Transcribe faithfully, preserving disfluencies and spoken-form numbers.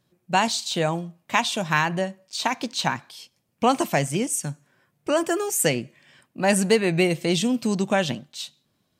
bastião, cachorrada, tchac-tchac. Planta faz isso? Planta eu não sei, mas o B B B fez de um tudo com a gente.